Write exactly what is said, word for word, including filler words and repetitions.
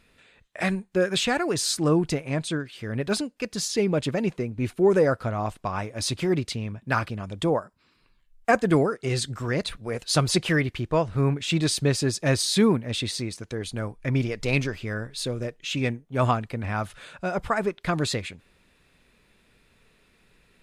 And the, the shadow is slow to answer here, and it doesn't get to say much of anything before they are cut off by a security team knocking on the door. At the door is Grit with some security people whom she dismisses as soon as she sees that there's no immediate danger here, so that she and Johan can have a, a private conversation.